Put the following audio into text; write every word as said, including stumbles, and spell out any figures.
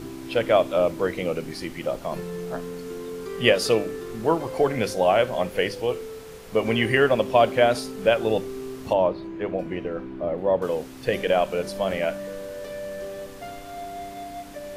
check out uh, breaking O W C P dot com. Right. Yeah, so we're recording this live on Facebook, but when you hear it on the podcast, that little pause, it won't be there. Uh, Robert will take it out, but it's funny. I,